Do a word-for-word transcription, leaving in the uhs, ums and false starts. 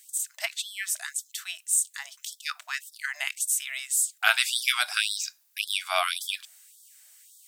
some pictures and some tweets, and you can keep up with your next series. And if you haven't had a Uvara, you